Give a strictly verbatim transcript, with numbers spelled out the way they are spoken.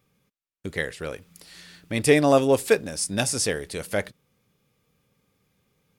Who cares, really? Maintain a level of fitness necessary to effect